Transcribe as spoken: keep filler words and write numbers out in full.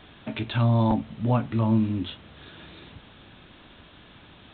guitar, white blonde,